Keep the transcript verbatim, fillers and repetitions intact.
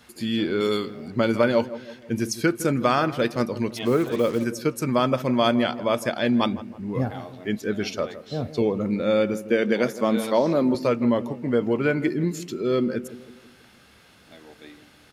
Die, äh, ich meine, es waren ja auch, wenn es jetzt vierzehn waren, vielleicht waren es auch nur zwölf, oder wenn es jetzt vierzehn waren, davon waren ja, war es ja ein Mann nur, ja. den es erwischt hat. Ja. So, dann äh, das, der, der Rest waren Frauen, dann musst du halt nur mal gucken, wer wurde denn geimpft. Ähm,